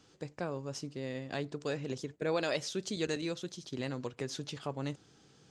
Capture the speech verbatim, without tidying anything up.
pescados, así que ahí tú puedes elegir. Pero bueno, es sushi, yo le digo sushi chileno, porque el sushi japonés